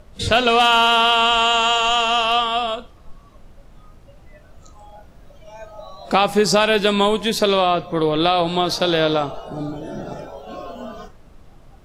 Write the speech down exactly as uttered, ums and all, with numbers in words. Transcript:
सलवात काफी सारे जमा ऊंची सलवात पढ़ो। अल्लाहुम्मा सल्ली अला